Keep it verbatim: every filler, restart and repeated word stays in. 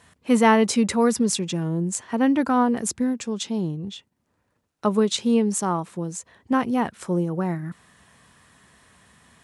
His attitude towards Mister Jones had undergone a spiritual change, of which he himself was not yet fully aware.